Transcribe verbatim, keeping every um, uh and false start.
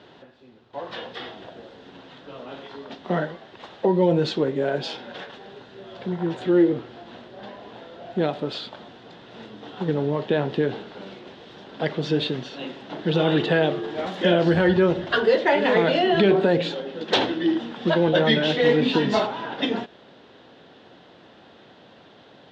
Alright, we're going this way, guys. Gonna go through the office. We're gonna walk down to acquisitions. There's Aubrey Tab. Hey, Aubrey, how you doing? I'm good, Trey. How are right, you? Good, thanks. We're going down to acquisitions.